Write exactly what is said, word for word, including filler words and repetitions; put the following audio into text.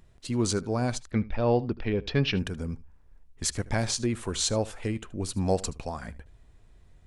he was at last compelled to pay attention to them. His capacity for self-hate was multiplied.